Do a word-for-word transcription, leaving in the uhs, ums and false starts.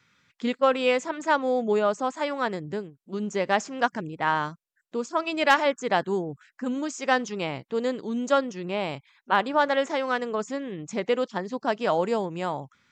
길거리에 삼삼오오 모여서 사용하는 등 문제가 심각합니다. 또 성인이라 할지라도 근무 시간 중에 또는 운전 중에 마리화나를 사용하는 것은 제대로 단속하기 어려우며